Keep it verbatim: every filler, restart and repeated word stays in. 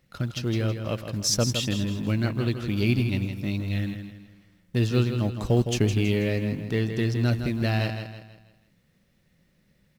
country of, of consumption, and we're not really creating anything, and there's really no culture here, and there's, there's nothing that